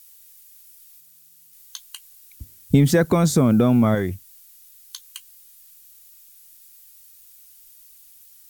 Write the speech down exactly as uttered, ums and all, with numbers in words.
Him second son don marry.